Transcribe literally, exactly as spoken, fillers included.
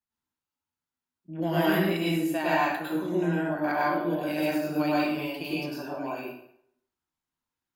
One is that Kahuna or Owl, as the white man came to Hawaii.